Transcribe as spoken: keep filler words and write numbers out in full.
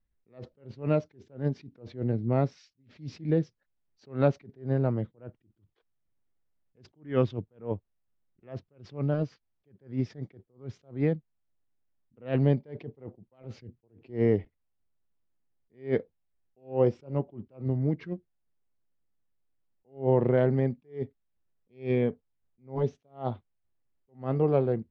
Las personas que están en situaciones más difíciles son las que tienen la mejor actitud. Es curioso, pero las personas que te dicen que todo está bien, realmente hay que preocuparse porque eh, o están ocultando mucho o realmente eh, no está tomando la, la